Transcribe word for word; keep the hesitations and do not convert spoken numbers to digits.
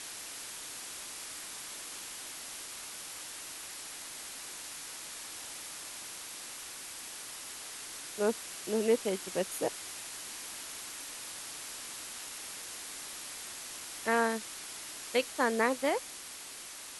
Nasıl, ne tecrübesi? Ha, peki sen nerede?